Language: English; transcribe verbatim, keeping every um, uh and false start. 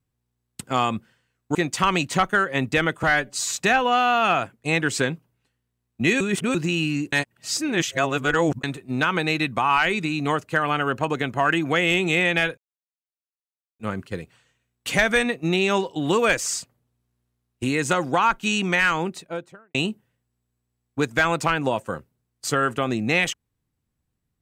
Um, Tommy Tucker and Democrat Stella Anderson. News to the nominated by the North Carolina Republican Party, weighing in at... No, I'm kidding. Kevin Neal Lewis. He is a Rocky Mount attorney with Valentine Law Firm. Served on the National